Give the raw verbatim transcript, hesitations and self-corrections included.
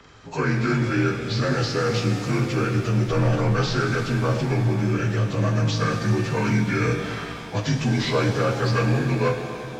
Akkor így gyönyvér zeneszerző, költő egyetemi tanárral beszélgetünk, bár tudom, hogy ő egyáltalán nem szereti, hogyha így a titulusait elkezdem mondogatni.